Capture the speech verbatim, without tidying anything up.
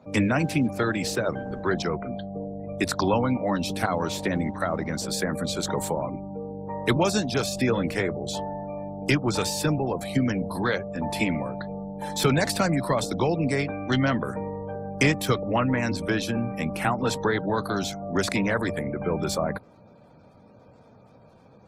In nineteen thirty-seven, the bridge opened, its glowing orange towers standing proud against the San Francisco fog. It wasn't just steel and cables. It was a symbol of human grit and teamwork. So next time you cross the Golden Gate, remember, it took one man's vision and countless brave workers risking everything to build this icon.